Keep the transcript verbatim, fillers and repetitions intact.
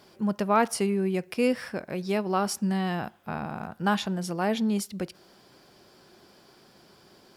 мотивацією яких є, власне, наша незалежність, батьківська